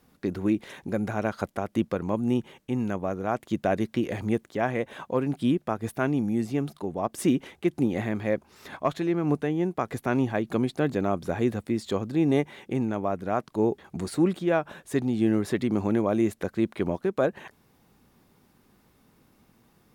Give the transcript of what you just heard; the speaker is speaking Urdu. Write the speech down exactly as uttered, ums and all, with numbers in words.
منعقد ہوئی۔ گندھارا خطاطی پر مبنی ان نوادرات کی تاریخی اہمیت کیا ہے اور ان کی پاکستانی میوزیمز کو واپسی کتنی اہم ہے؟ آسٹریلیا میں متعین پاکستانی ہائی کمشنر جناب زاہد حفیظ چودھری نے ان نوادرات کو وصول کیا۔ سڈنی یونیورسٹی میں ہونے والی اس تقریب کے موقع پر